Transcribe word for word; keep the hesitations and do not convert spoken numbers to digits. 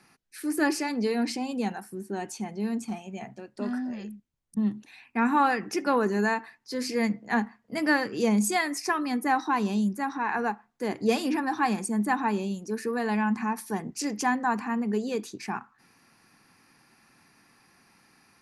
肤色深你就用深一点的肤色，浅就用浅一点，都都可以。嗯嗯，然后这个我觉得就是呃，那个眼线上面再画眼影，再画啊不对，眼影上面画眼线，再画眼影，就是为了让它粉质粘到它那个液体上。